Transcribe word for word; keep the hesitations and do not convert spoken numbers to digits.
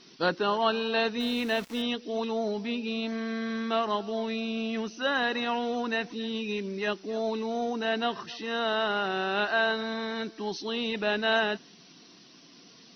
فترى الذين في قلوبهم مرض يسارعون فيهم يقولون نخشى أن تصيبنا